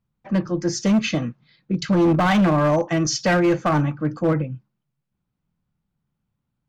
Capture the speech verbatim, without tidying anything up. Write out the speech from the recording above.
technical distinction between binaural and stereophonic recording.